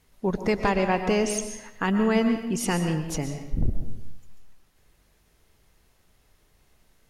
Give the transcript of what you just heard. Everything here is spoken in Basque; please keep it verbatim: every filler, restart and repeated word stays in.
Urte pare batez, Anuen izan nintzen.